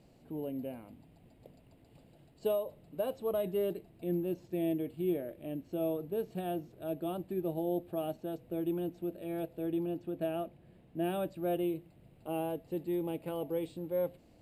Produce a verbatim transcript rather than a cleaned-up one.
cooling down. So that's what I did in this standard here. And so this has uh, gone through the whole process, thirty minutes with air, thirty minutes without. Now it's ready uh, to do my calibration verification.